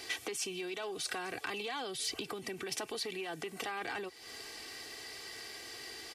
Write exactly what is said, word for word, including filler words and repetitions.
decidió ir a buscar aliados y contempló esta posibilidad de entrar a lo